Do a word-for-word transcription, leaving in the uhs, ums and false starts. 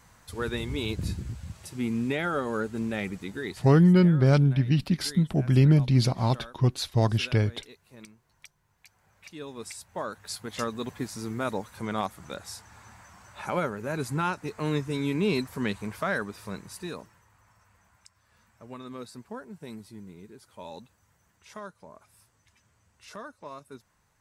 where they meet to be narrower than ninety degrees. Folgenden werden die wichtigsten Probleme dieser Art kurz vorgestellt. Peel the sparks, which are little pieces of metal coming off of this. However, that is not the only thing you need for making fire with flint and steel. One of the most important things you need is called char cloth. Char cloth is